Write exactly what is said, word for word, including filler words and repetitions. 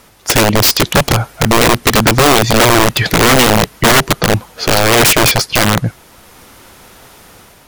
Цель института — обменивать передовыми зелеными технологиями и опытом с развивающимися странами.